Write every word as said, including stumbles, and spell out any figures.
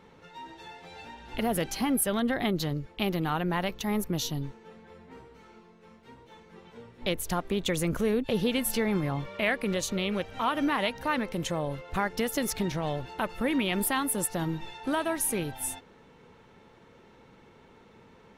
It has a ten-cylinder engine and an automatic transmission. Its top features include a heated steering wheel, air conditioning with automatic climate control, park distance control, a premium sound system, leather seats,